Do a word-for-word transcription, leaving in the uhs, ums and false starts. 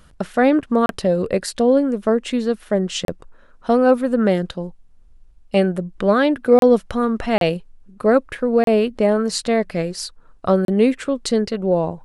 A framed motto extolling the virtues of friendship hung over the mantel, and the blind girl of Pompeii groped her way down the staircase on the neutral tinted wall.